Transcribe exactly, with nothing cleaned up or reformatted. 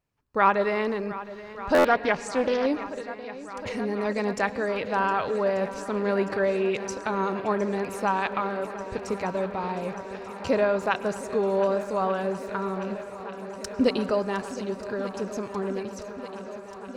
brought it in and put it up yesterday. And then they're going to decorate that with some really great um, ornaments that are put together by kiddos at the school, as well as um, the Eagle Nest Youth Group did some ornaments